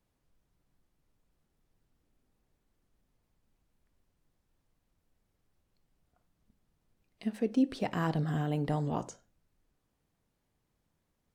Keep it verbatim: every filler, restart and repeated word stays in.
En verdiep je ademhaling dan wat.